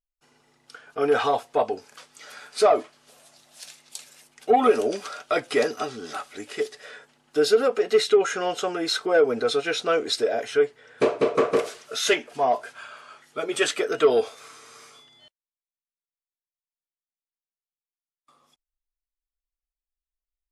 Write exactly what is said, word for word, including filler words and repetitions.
Only a half bubble. So, all in all, again, a lovely kit. There's a little bit of distortion on some of these square windows. I just noticed it actually. A sink mark. Let me just get the door.